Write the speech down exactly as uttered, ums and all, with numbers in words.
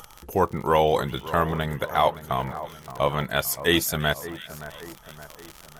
important role in determining the outcome of an asymmetry.